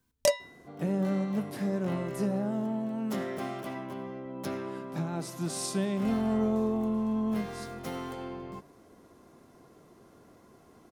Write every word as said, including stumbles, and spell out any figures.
And the pedal down past the same roads.